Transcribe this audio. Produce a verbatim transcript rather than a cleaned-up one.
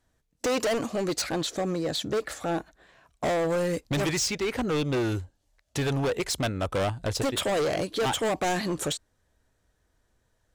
Det er den, hun vil transformeres væk fra. Og, øh, Men vil jeg, det sige, at det ikke har noget med det, der nu er eksmanden at gøre? Altså, det, det tror jeg ikke. Jeg Nej. tror bare, han forstår.